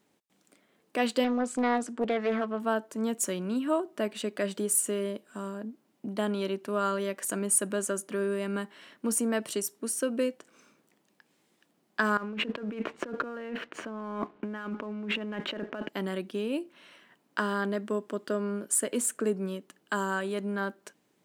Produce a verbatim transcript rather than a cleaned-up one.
Každému z nás bude vyhovovat něco jiného, takže každý si uh, daný rituál, jak sami sebe zazdrojujeme, musíme přizpůsobit. A může to být cokoliv, co nám pomůže načerpat energii a nebo potom se i sklidnit a jednat